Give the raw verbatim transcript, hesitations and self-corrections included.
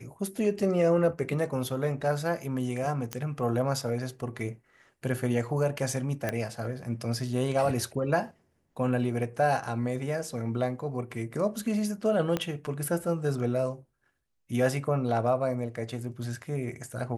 Justo yo tenía una pequeña consola en casa y me llegaba a meter en problemas a veces porque prefería jugar que hacer mi tarea, ¿sabes? Entonces ya llegaba a la escuela con la libreta a medias o en blanco porque, ¿qué, oh, pues, ¿qué hiciste toda la noche? ¿Por qué estás tan desvelado? Y yo así con la baba en el cachete, pues es que estaba